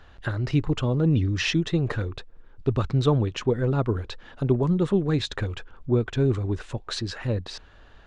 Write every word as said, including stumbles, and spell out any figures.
and he put on a new shooting coat, the buttons on which were elaborate, and a wonderful waistcoat worked over with foxes' heads.